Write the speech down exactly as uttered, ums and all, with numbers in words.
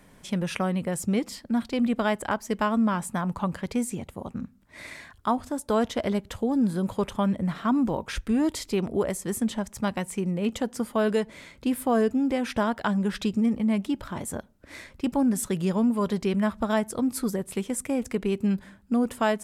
Beschleunigers mit, nachdem die bereits absehbaren Maßnahmen konkretisiert wurden. Auch das deutsche Elektronensynchrotron in Hamburg spürt dem U S-Wissenschaftsmagazin Nature zufolge die Folgen der stark angestiegenen Energiepreise. Die Bundesregierung wurde demnach bereits um zusätzliches Geld gebeten, notfalls